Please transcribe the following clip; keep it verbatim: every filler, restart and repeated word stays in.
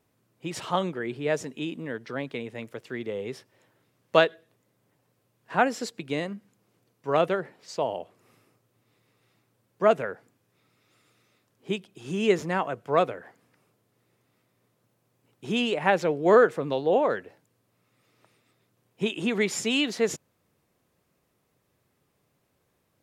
He's hungry. He hasn't eaten or drank anything for three days. But how does this begin? Brother Saul. Brother. He, he is now a brother. He has a word from the Lord. He, he receives his